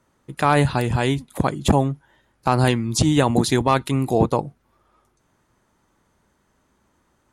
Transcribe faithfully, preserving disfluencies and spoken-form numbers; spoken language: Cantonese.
街係喺葵涌，但係唔知有無小巴經嗰度